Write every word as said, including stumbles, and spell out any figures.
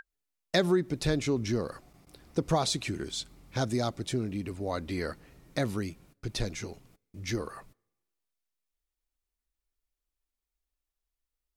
Every potential juror, the prosecutors have the opportunity to voir dire every potential juror.